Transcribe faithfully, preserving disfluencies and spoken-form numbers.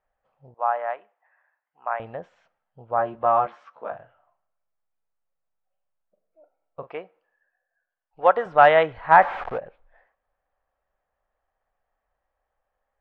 yi minus y bar square. Okay, what is yi hat square?